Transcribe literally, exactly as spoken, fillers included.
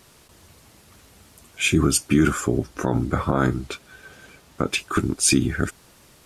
She was beautiful from behind, but he couldn't see her.